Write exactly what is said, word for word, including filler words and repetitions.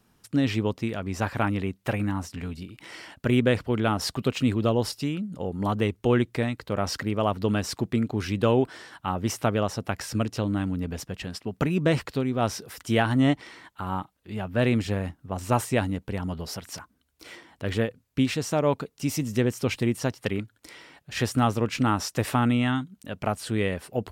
životy, aby zachránili trinásť ľudí. Príbeh podľa skutočných udalostí o mladej Poľke, ktorá skrývala v dome skupinku Židov a vystavila sa tak smrteľnému nebezpečenstvu. Príbeh, ktorý vás vtiahne a ja verím, že vás zasiahne priamo do srdca. Takže píše sa rok devätnásťstoštyridsaťtri. šestnásťročná Stefania pracuje v